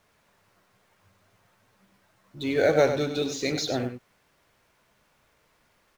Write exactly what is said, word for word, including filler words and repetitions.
Do you ever do those things on